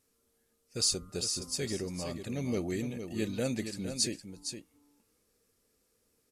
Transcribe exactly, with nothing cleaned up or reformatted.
Taseddast d tagruma n tnumawin yellan deg tmetti.